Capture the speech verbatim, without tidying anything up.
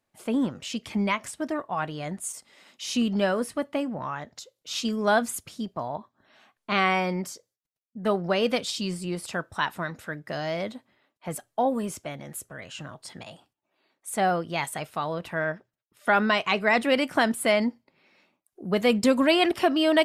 theme. She connects with her audience. She knows what they want. She loves people. And the way that she's used her platform for good has always been inspirational to me. So yes, I followed her from my, I graduated Clemson with a degree in communication